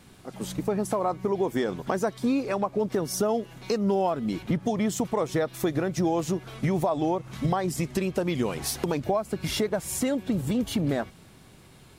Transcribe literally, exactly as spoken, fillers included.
que foi restaurado pelo governo. Mas aqui é uma contenção enorme e por isso o projeto foi grandioso e o valor mais de trinta milhões. Uma encosta que chega a cento e vinte metros.